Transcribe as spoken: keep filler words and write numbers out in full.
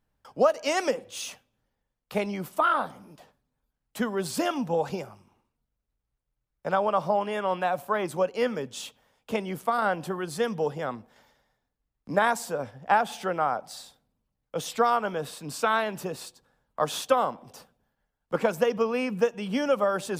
What image can you find to resemble him? And I want to hone in on that phrase. What image can you find to resemble him? NASA, astronauts, astronomers, and scientists are stumped because they believe that the universe is